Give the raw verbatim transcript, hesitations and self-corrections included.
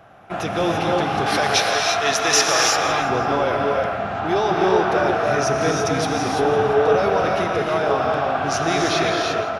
The goalkeeping perfection is this guy, Manuel Neuer. We all know about his abilities with the ball, but I want to keep an eye on his leadership.